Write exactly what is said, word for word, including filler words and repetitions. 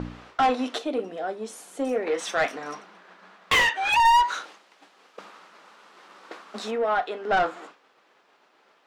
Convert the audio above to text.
Are you kidding me? Are you serious right now? You are in love.